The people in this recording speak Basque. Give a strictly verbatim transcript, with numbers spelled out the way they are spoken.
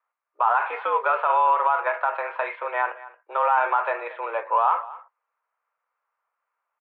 Badakizu gauza gogor bat gertatzen zaizunean nola ematen dizun lekoa?